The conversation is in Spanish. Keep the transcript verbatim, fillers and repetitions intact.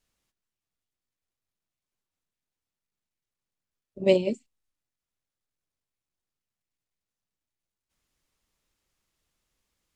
¿Ves?